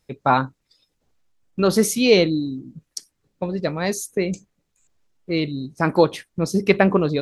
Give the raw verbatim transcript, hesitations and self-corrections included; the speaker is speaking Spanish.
Epa, no sé si el, ¿cómo se llama este? El sancocho. No sé qué tan conocido